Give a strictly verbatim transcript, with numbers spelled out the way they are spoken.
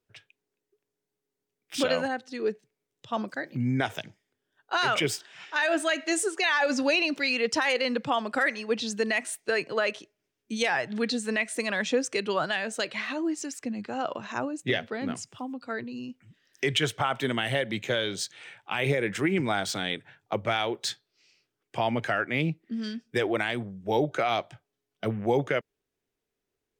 So, what does that have to do with Paul McCartney? Nothing. Oh, just, I was like, this is gonna, I was waiting for you to tie it into Paul McCartney, which is the next, like, like, yeah, which is the next thing on our show schedule. And I was like, how is this going to go? How is the yeah, Brent's no. Paul McCartney? It just popped into my head because I had a dream last night about Paul McCartney mm-hmm. that when I woke up, I woke up